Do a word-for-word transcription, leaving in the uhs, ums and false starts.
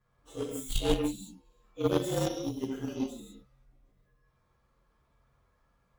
It's charity, evangelism, and the community.